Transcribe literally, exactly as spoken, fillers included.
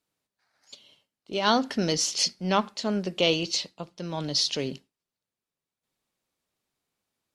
The alchemist knocked on the gate of the monastery.